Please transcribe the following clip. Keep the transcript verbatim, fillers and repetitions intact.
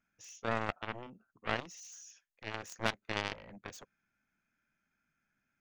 Está Anne Rice, que es la que empezó.